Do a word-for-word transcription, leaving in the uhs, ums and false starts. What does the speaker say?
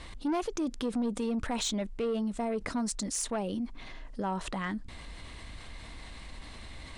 "He never did give me the impression of being a very constant swain," laughed Anne.